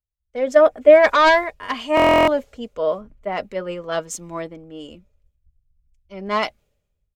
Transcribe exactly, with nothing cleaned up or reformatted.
There's a, there are a handful of people that Billy loves more than me. And that